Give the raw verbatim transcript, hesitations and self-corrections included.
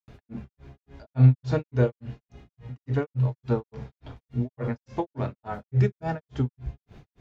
um, concerning the development of the war against Poland, uh, it did manage to